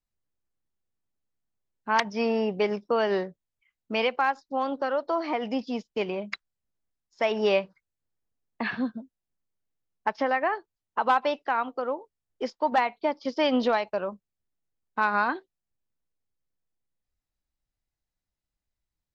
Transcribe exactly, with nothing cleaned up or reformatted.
हाँ जी बिल्कुल। मेरे पास फोन करो तो हेल्दी चीज के लिए। सही है। अच्छा लगा। अब आप एक काम करो, इसको बैठ के अच्छे से एंजॉय करो। हाँ हाँ।